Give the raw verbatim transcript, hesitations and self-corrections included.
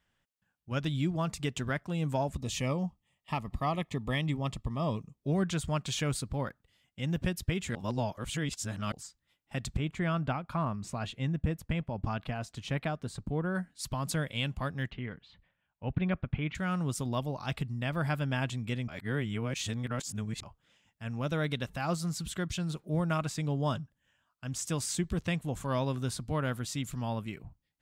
Whether you want to get directly involved with the show, have a product or brand you want to promote, or just want to show support, In the Pits Patreon, the law of streets and arts. Head to patreon.com slash In the Pits Paintball Podcast to check out the supporter, sponsor, and partner tiers. Opening up a Patreon was a level I could never have imagined getting, and whether I get a thousand subscriptions or not a single one, I'm still super thankful for all of the support I've received from all of you.